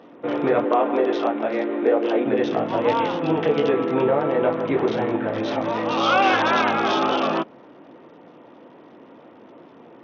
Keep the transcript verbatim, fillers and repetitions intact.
मेरा बाप मेरे साथ आया, मेरा भाई मेरे साथ आया, इस मुल्क के जो इत्मीनान है ना, ये हुसैन का है सामने।